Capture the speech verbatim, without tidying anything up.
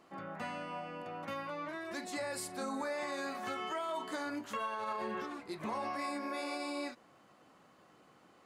The jester with the broken crown, it won't be me.